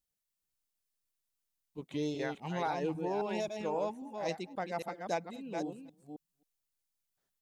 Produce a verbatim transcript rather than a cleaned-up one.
Porque, vamos lá, eu vou, reprovo, aí tem que pagar a faculdade de novo.